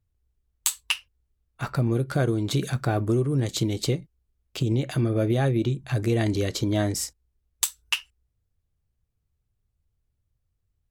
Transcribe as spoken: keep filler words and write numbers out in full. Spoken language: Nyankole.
Akamuri karungi aka bururu na kinekye kiine amababi abiri ag'erangi ya kinyaatsi.